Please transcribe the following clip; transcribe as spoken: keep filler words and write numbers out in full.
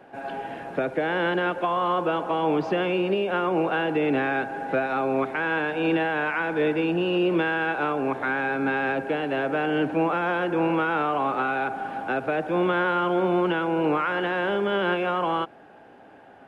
فكان قاب قوسين أو أدنى فأوحى إلى عبده ما أوحى ما كذب الفؤاد ما رأى أفتمارونه على ما يرى